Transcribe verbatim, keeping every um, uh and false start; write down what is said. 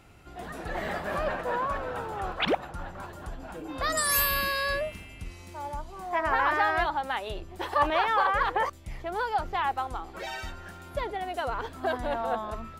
当当，好了，他好像没有很满意，我没有啊，全部都给我下来帮忙。站在那边干嘛？哎呦，